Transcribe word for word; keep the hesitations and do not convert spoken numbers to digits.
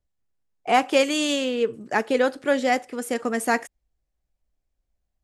É aquele, aquele outro projeto que você ia começar que